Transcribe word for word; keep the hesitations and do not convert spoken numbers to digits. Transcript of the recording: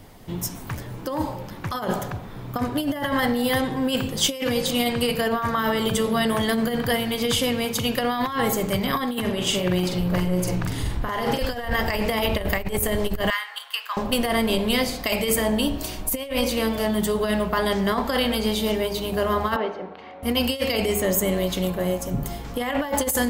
તો અર્થ, કંપની દ્વારા નિયમિત શેર વેચણી અંગે કરવામાં આવેલી જોગવાઈનું ઉલ્લંઘન કરીને જે શેર વેચણી કરવામાં આવે છે તેને અનિયમિત શેર વેચણી કહે છે. ભારતીય કરારના કાયદા હેઠળ કાયદેસરની કરારની કે કંપની દ્વારા અન્ય કાયદેસરની શેર વેચણી અંગેનું જોગવાઈનું પાલન ન કરીને જે શેર વેચણી કરવામાં આવે છે તેને ગેરકાયદેસર શેર વેચણી કહે છે. ત્યારબાદ છે